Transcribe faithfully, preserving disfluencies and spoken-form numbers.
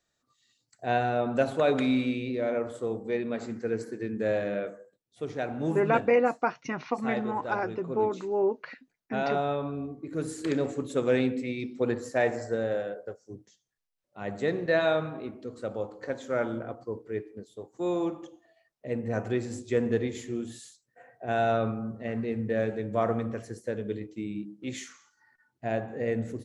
Um, that's why we are also very much interested in the social movement. Le label appartient formellement à The Boardwalk. Um, because, you know, food sovereignty politicizes the, the food agenda. It talks about cultural appropriateness of food, and it addresses gender issues um, and in the, the environmental sustainability issue. And, and food